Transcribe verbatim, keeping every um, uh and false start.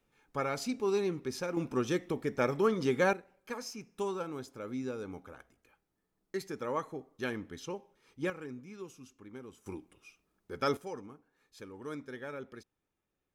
para así poder empezar un proyecto que tardó en llegar casi toda nuestra vida democrática. Este trabajo ya empezó y ha rendido sus primeros frutos. De tal forma, se logró entregar al presidente